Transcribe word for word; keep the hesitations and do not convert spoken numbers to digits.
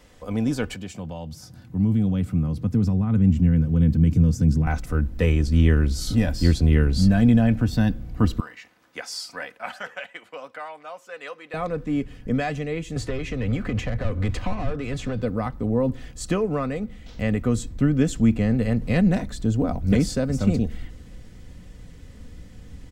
I mean, these are traditional bulbs. We're moving away from those, but there was a lot of engineering that went into making those things last for days, years, yes. years and years. ninety-nine percent perspiration. Yes. Right. All right. Well, Carl Nelson, he'll be down at the Imagination Station, and you can check out Guitar, the instrument that rocked the world, still running, and it goes through this weekend and, and next as well, yes, May seventeenth. seventeenth.